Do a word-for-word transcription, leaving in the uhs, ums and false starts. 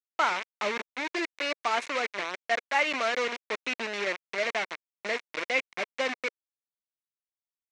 ಅವ್ರ Google pay password ನ ತರಕಾರಿ ಮಾರೋನಿಗೆ ಕೊಟ್ಟಿದ್ದೀನಿ ಅಂತ ಹೇಳಿದಾಗ ನನಗೆ ಒಳ್ಳೆ ಢಗ್ ಅಂತ